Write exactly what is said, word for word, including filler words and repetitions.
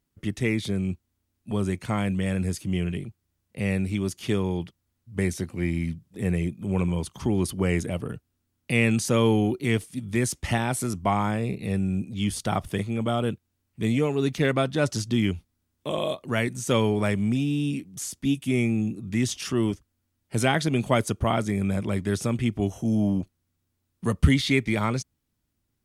reputation was a kind man in his community, and he was killed basically in a one of the most cruelest ways ever. And so if this passes by and you stop thinking about it, then you don't really care about justice, do you? Uh, right? So like me speaking this truth has actually been quite surprising in that like there's some people who appreciate the honesty